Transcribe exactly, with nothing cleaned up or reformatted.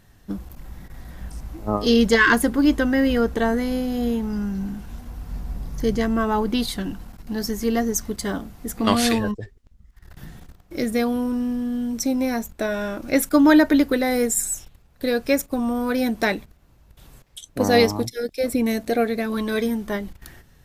Ah, Y ya hace poquito me vi otra de... mm, se llamaba Audition. No sé si la has escuchado. Es no, como de un... fíjate. Es de un cineasta. Es como la película es... Creo que es como oriental. Pues había Ah, escuchado que el cine de terror era bueno oriental.